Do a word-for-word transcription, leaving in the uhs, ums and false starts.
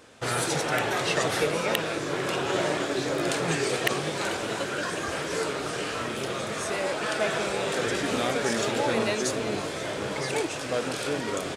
Ik kijk